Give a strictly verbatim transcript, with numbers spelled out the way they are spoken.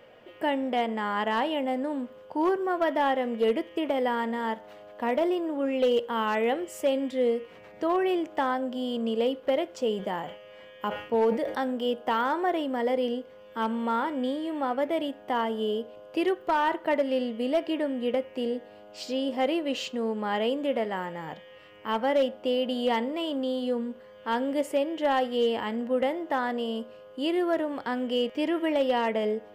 கண்ட நாராயணனும் கூர்மவதாரம் எடுத்திடலானார். கடலின் உள்ளே ஆழம் சென்று தோளில் தாங்கி நிலை பெறச் செய்தார். அப்போது அங்கே தாமரை மலரில், அம்மா நீயும் அவதரித்தாயே, திருப்பார்கடலில் விலகிடும் இடத்தில் ஸ்ரீஹரி விஷ்ணு மறைந்திடலானார். அவரை தேடி அன்னை நீயும் அங்கு சென்றாயே, அன்புடன் தானே இருவரும் அங்கே திருவிளையாடல்